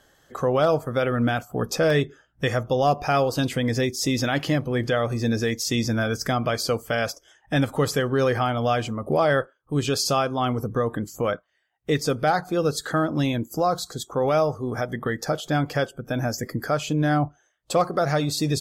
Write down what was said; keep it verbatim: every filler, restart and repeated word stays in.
Crowell for veteran Matt Forte. They have Bilal Powell's entering his eighth season. I can't believe, Daryl, he's in his eighth season, that it's gone by so fast. And, of course, they're really high on Elijah McGuire, who was just sidelined with a broken foot. It's a backfield that's currently in flux because Crowell, who had the great touchdown catch but then has the concussion now. Talk about how you see this